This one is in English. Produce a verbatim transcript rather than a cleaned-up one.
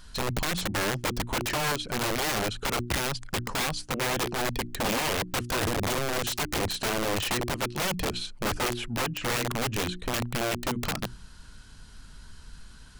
It's impossible that the Quaternions and the Laws could have passed across the wide Atlantic to Europe if there had been no stepping stone in the shape of Atlantis, with its bridge-like ridges connecting the two continents.